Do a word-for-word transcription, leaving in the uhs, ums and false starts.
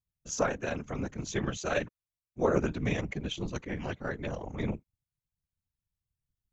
side then, from the consumer side, what are the demand conditions looking like right now? I mean,